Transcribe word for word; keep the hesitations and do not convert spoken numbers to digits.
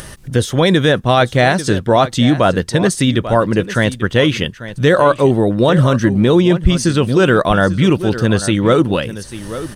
The Swain Event Podcast is brought to you by the Tennessee Department of Transportation. There are over one hundred million pieces of litter on our beautiful Tennessee roadways.